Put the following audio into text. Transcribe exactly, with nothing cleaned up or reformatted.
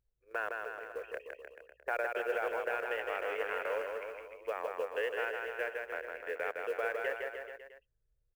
ممنون می‌باشد. تردد روان در محورهای حراج و آزادهای تحصیل مسیر رفت و برگشت